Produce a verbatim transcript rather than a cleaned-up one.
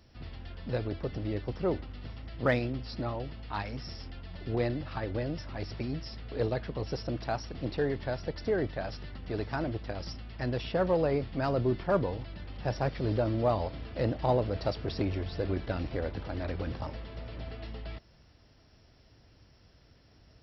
that we put the vehicle through. Rain, snow, ice, wind, high winds, high speeds, electrical system test, interior test, exterior test, fuel economy test. And the Chevrolet Malibu Turbo has actually done well in all of the test procedures that we've done here at the Climatic Wind Tunnel.